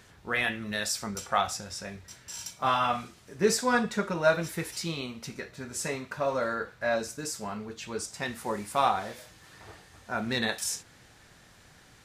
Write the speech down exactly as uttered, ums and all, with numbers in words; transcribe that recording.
randomness from the processing. Um, this one took eleven fifteen to get to the same color as this one, which was ten forty-five uh, minutes.